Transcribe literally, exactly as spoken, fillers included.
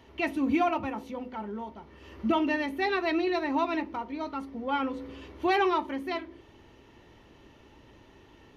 que surgió la Operación Carlota, donde decenas de miles de jóvenes patriotas cubanos fueron a ofrecer